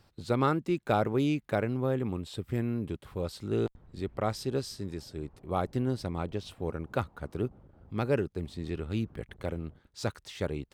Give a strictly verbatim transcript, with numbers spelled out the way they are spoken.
ضمانتی کاروٲیی کَرن وٲلۍ مُنصِفن دِیُت فٲصلہٕ زِ پراسرس سٕنٛدِ سۭتۍ واتہِ نہٕ سماجس فوراً کانٛہہ خطرٕ، مگر تٔمۍ سٕنٛزِ رِہٲیی پٮ۪ٹھ کرن سخٕت شرائط۔